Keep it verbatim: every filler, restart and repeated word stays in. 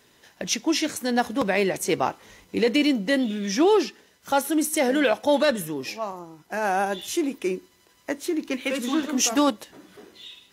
هادشي كلشي خصنا ناخذوه بعين الاعتبار. الا دايرين الذنب بجوج خاصهم يستاهلوا العقوبه بزوج. اه هادشي اللي كاين، هادشي اللي كاين حيت بجوج مشدود.